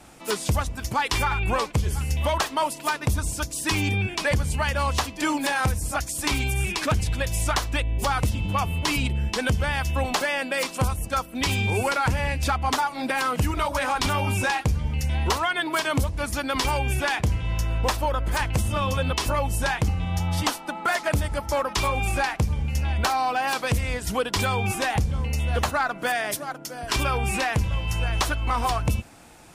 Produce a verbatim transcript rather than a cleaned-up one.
The rusted pipe cockroaches, voted most likely to succeed. They was right, all she do now is succeed. Clutch clip, suck dick while she puff weed. In the bathroom, band-aids for her scuffed knees. With her hand, chop a mountain down, you know where her nose at. Running with them hookers and them hoes at. Before the pack soul in the Prozac. She used to beg a nigga for the Bozak. Now all I ever hear is where the dough's at. The Prada bag, clothes at. Took my heart.